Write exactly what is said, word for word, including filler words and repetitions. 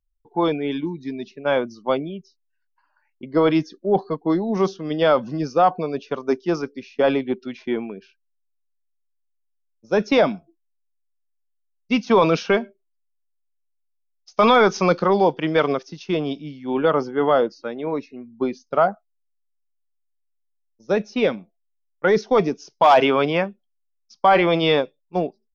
Спокойные люди начинают звонить и говорить: ох, какой ужас, у меня внезапно на чердаке запищали летучие мыши. Затем детеныши становятся на крыло примерно в течение июля, развиваются они очень быстро. Затем происходит спаривание. Спаривание, ну,